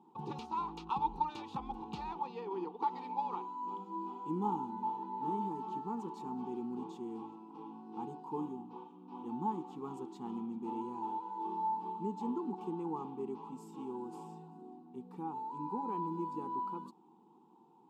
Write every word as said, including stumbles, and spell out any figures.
uteza abukoresha mu kugewe yewe ukagira ingorane. Imana nayihaye ikibanza cya mbere muri jewe, ariko yo yampaye ikibanza cya nyuma imbere yayo. Nije ndi umukene wa mbere ku isi yose, eka ingorane n'ivyaduka